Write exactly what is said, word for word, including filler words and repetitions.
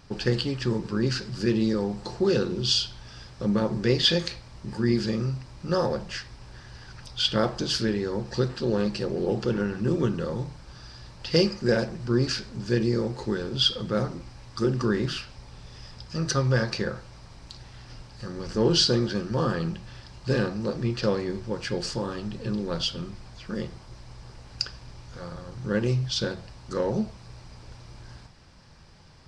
We'll take you to a brief video quiz about basic grieving knowledge. Stop this video, click the link, it will open in a new window. Take that brief video quiz about good grief and come back here. And with those things in mind, then let me tell you what you'll find in lesson three. Uh, ready, set, go.